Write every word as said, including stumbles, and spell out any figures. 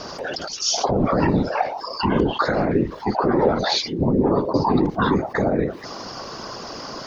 kompanyi Imukare ikorera muri Gare